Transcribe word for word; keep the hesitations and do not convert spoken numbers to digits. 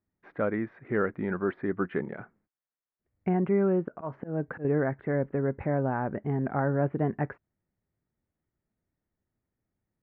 studies here at the University of Virginia. Andrew is also a co-director of the Repair Lab and our resident expert